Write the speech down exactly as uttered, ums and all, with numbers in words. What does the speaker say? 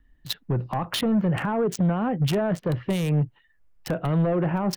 with auctions and how it's not just a thing to unload a house